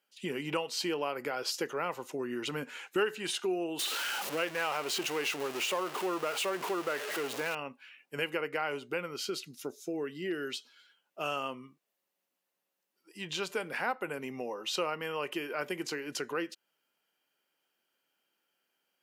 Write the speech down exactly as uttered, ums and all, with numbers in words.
you know, you don't see a lot of guys stick around for four years. I mean, very few schools right now have a situation where the starting quarterback, starting quarterback goes down, and they've got a guy who's been in the system for four years. Um, it just doesn't happen anymore. So I mean, like, it, I think it's a it's a great.